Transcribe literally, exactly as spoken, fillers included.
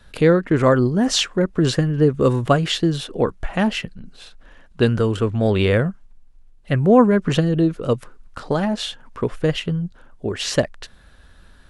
characters are less representative of vices or passions than those of Molière, and more representative of class, profession, or sect.